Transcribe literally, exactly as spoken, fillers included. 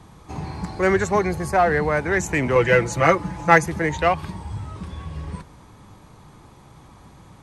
Well, then we just walked into this area where there is themed audio and smoke, nicely finished off.